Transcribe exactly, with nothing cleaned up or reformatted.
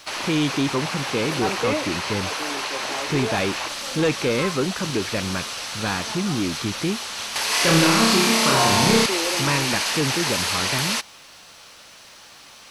thì chị cũng không kể được câu chuyện trên. Tuy vậy, lời kể vẫn không được rành mạch và thiếu nhiều chi tiết. Trong đó chi tiết quan trọng nhất mang đặc trưng của dòng họ Rắn.